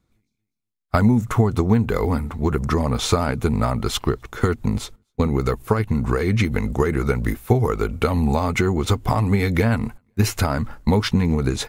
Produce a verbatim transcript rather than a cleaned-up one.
I moved toward the window and would have drawn aside the nondescript curtains, when with a frightened rage even greater than before the dumb lodger was upon me again, this time motioning with his